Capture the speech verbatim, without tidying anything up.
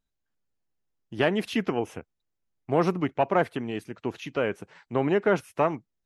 Я не вчитывался. Может быть, поправьте меня, если кто вчитается. Но мне кажется, там